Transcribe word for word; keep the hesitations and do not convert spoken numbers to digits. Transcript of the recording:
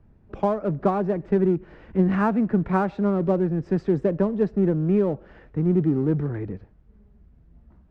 part of God's activity in having compassion on our brothers and sisters that don't just need a meal, they need to be liberated.